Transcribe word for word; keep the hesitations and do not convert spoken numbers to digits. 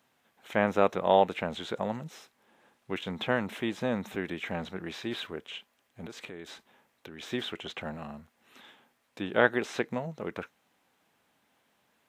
fans out to all the transducer elements, which in turn feeds in through the transmit-receive switch. In this case, the receive switch is turned on. The aggregate signal that we